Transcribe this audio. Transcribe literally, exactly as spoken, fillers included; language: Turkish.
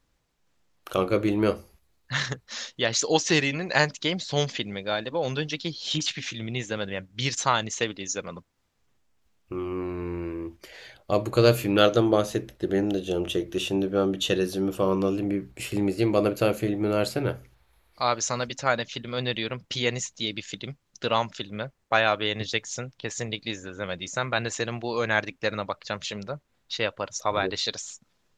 Kanka bilmiyorum. Ya işte o serinin Endgame son filmi galiba. Ondan önceki hiçbir filmini izlemedim. Yani bir tanesi bile izlemedim. Hmm. Abi bu kadar filmlerden bahsettik de benim de canım çekti. Şimdi ben bir çerezimi falan alayım bir, bir film izleyeyim. Bana bir tane film önersene. Abi sana bir tane film öneriyorum. Piyanist diye bir film. Dram filmi. Bayağı beğeneceksin. Kesinlikle izlemediysen. Ben de senin bu önerdiklerine bakacağım şimdi. Şey yaparız, haberleşiriz.